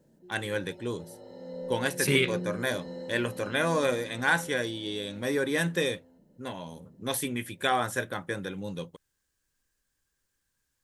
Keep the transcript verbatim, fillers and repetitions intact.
a nivel de clubes con este sí. tipo de torneo. En los torneos en Asia y en Medio Oriente no, no significaban ser campeón del mundo, pues.